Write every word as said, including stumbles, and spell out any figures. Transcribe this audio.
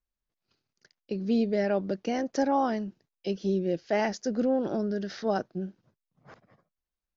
Ik wie wer op bekend terrein, ik hie wer fêste grûn ûnder de fuotten.